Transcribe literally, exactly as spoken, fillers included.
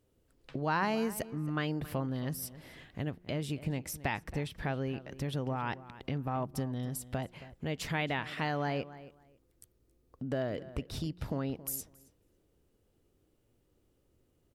Wise mindfulness, and as you can expect, there's probably, there's a lot involved in this, but I'm going to try to highlight the, the key points.